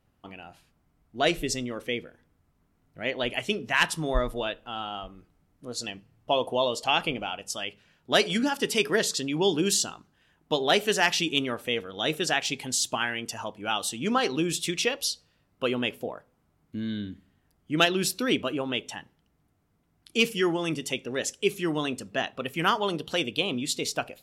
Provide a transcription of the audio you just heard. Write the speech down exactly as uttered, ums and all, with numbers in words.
long enough, life is in your favor, right? Like, I think that's more of what, um, what's his name? Paulo Coelho is talking about. It's like, like, you have to take risks and you will lose some, but life is actually in your favor. Life is actually conspiring to help you out. So you might lose two chips, but you'll make four. Mm. You might lose three, but you'll make ten. If you're willing to take the risk, if you're willing to bet. But if you're not willing to play the game, you stay stuck at